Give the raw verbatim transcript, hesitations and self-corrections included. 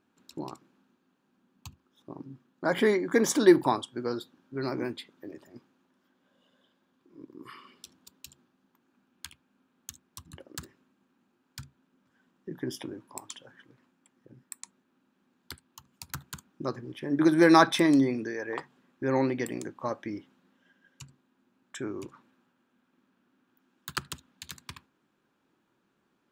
one. So actually, you can still leave const because we're not going to change anything. You can still leave const actually. Yeah. Nothing will change because we are not changing the array. We are only getting the copy to